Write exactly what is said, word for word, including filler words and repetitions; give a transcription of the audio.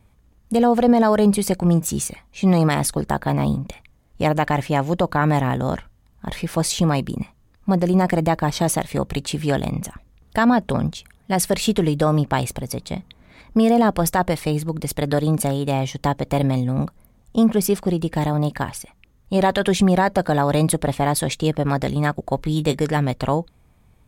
De la o vreme Laurențiu se cumințise și nu-i mai asculta ca înainte. Iar dacă ar fi avut o cameră a lor, ar fi fost și mai bine. Mădălina credea că așa s-ar fi oprit și violența. Cam atunci, la sfârșitul lui două mii paisprezece, Mirela a postat pe Facebook despre dorința ei de a ajuta pe termen lung, inclusiv cu ridicarea unei case. Era totuși mirată că Laurențiu prefera să o știe pe Mădălina cu copiii de gât la metrou